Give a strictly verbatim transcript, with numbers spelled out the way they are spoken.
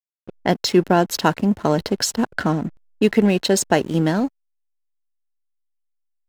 at two broads talking politics dot com. You can reach us by email